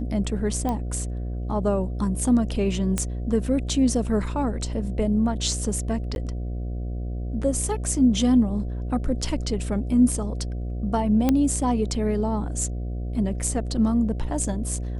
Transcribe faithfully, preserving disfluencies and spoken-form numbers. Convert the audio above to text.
and to her sex, although on some occasions the virtues of her heart have been much suspected. The sex in general are protected from insult by many salutary laws, and except among the peasants,